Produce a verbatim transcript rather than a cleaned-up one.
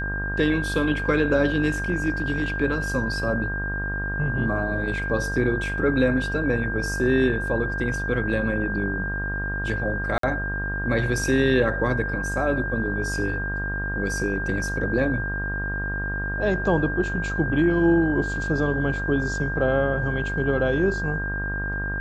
tenho um sono de qualidade nesse quesito de respiração, sabe? Uhum. Mas posso ter outros problemas também. Você falou que tem esse problema aí do, de roncar, mas você acorda cansado quando você, você tem esse problema? É, então, depois que eu descobri, eu, eu fui fazendo algumas coisas assim pra realmente melhorar isso, né?